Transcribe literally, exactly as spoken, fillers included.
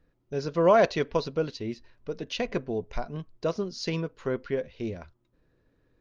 There's a variety of possibilities, but the checkerboard pattern doesn't seem appropriate here.